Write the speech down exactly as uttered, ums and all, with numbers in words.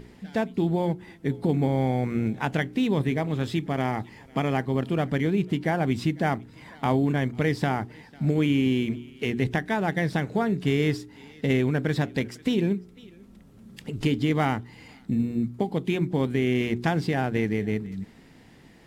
tuvo eh, como atractivos, digamos así, para, para la cobertura periodística, la visita a una empresa muy eh, destacada acá en San Juan, que es eh, una empresa textil que lleva mm, poco tiempo de estancia de, de, de